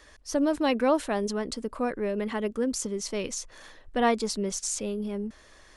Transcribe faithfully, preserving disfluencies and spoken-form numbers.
Some of my girlfriends went to the courtroom and had a glimpse of his face, but I just missed seeing him.